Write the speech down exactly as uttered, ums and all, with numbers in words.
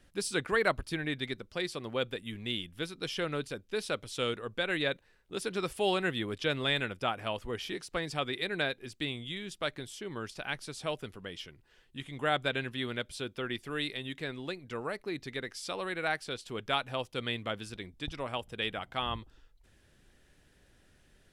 This is a great opportunity to get the place on the web that you need. Visit the show notes at this episode, or better yet, listen to the full interview with Jen Lannon of Dot Health, where she explains how the internet is being used by consumers to access health information. You can grab that interview in episode thirty-three, and you can link directly to get accelerated access to a Dot Health domain by visiting digital health today dot com.